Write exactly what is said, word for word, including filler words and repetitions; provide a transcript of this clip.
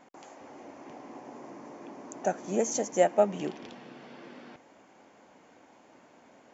так я сейчас тебя побью